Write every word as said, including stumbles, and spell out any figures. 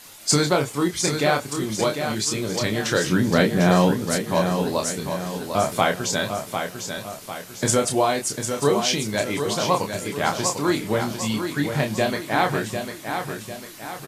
So there's about a three percent so gap between what gap you're seeing on the ten-year Treasury right now. Right now, a little less than five percent. Five percent. And so that's why it's approaching that eight percent level because the gap is three. When the pre-pandemic average